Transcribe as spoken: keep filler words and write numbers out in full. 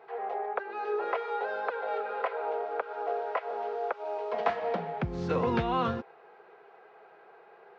So long.